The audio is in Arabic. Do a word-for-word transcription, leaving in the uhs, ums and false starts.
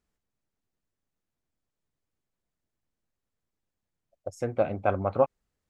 بس انت انت لما تروح